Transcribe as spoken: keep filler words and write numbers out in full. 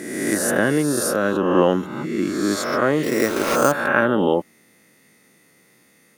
Standing beside the rump, he was trying to get the tough animal